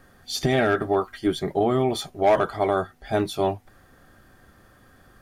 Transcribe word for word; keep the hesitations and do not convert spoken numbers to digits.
Stannard worked using oils, watercolor, pencil.